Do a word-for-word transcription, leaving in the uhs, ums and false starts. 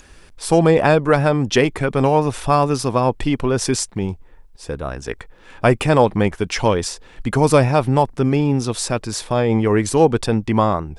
So may Abraham, Jacob, and all the fathers of our people assist me, said Isaac. I cannot make the choice, because I have not the means of satisfying your exorbitant demand.